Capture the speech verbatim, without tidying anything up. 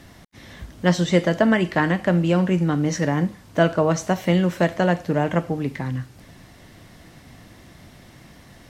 La societat americana canvia a un ritme més gran del que ho està fent l'oferta electoral republicana.